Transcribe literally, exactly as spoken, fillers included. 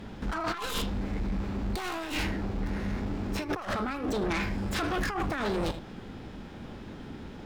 อะไรแกฉันโกรธเขามากจริงนะฉันไม่เข้าใจเลย